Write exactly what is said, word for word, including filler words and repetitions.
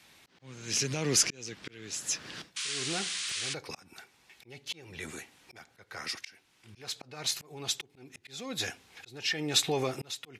Если на русский язык перевести. Трудно, але дакладна. Някемлівы, мякка кажучы. Для спадарства ў наступным эпізодзе значэнне слова настолькі